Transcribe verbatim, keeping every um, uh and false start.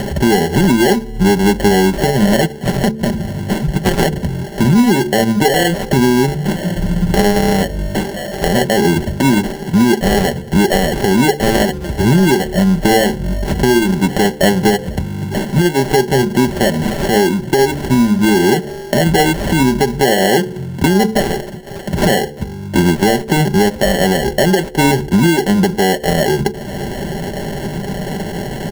here with the case you and the screen uh, you are, you are, so you are here and there screen because of the universal defense. So they see you and they see the ball in the path. So it is resting, yes, and let's see you and the ball are in the path.